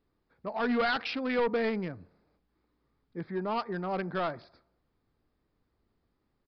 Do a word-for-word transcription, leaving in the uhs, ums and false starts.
Now, are you actually obeying Him? If you're not, you're not in Christ.